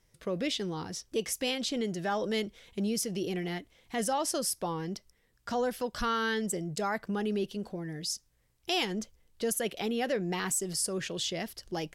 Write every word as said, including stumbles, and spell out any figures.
prohibition laws, the expansion and development and use of the internet has also spawned colorful cons and dark money-making corners. And just like any other massive social shift, like